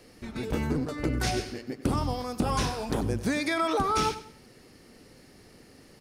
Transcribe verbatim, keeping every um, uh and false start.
Come on and talk. I've been thinking a lot.